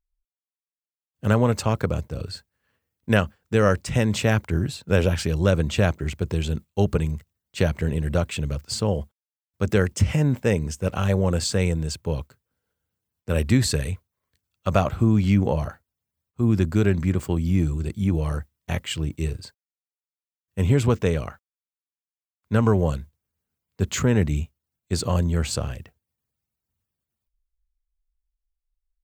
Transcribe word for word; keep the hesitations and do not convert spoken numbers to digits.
And I want to talk about those. Now, there are ten chapters. There's actually eleven chapters, but there's an opening chapter, an introduction about the soul. But there are ten things that I want to say in this book, that I do say, about who you are, who the good and beautiful you that you are actually is. And here's what they are. Number one, the Trinity is on your side.